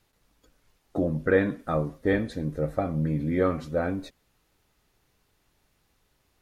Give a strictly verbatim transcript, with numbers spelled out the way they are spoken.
Comprèn el temps entre fa milions d'anys